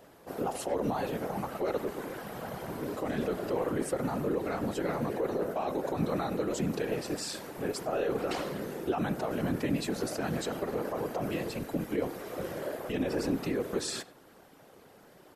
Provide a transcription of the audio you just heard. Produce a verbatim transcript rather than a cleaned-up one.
la forma de llegar a un acuerdo. Con el doctor Luis Fernando logramos llegar a un acuerdo de pago condonando los intereses de esta deuda. Lamentablemente a inicios de este año ese acuerdo de pago también se incumplió y en ese sentido pues